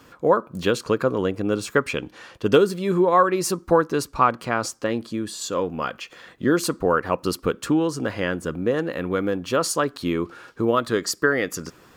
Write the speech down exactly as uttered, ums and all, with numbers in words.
or just click on the link in the description. To those of you who already support this podcast, thank you so much. Your support helps us put tools in the hands of men and women just like you who want to experience a